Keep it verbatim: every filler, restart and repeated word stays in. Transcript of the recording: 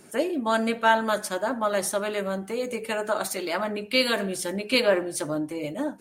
चाहिँ म नेपालमा छँदा मलाई सबैले भन्थे यतिखेर त अस्ट्रेलियामा निकै गर्मी छ निकै गर्मी छ भन्थे होइन